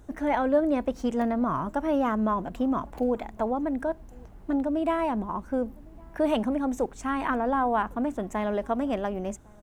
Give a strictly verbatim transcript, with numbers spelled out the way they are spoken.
เคยเอาเรื่องนี้ไปคิดแล้วนะหมอก็พยายามมองแบบที่หมอพูดอะแต่ว่ามันก็มันก็ไม่ได้อะหมอคือคือเห็นเขามีความสุขใช่เอาแล้วเราอะเขาไม่สนใจเราเลยเขาไม่เห็นเราอยู่ใน